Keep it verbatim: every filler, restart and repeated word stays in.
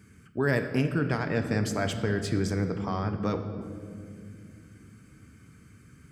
We're at anchor.fm slash player two is enter the pod, but